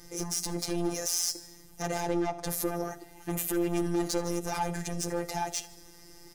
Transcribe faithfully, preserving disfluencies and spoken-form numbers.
instantaneous at adding up to four and filling in mentally the hydrogens that are attached.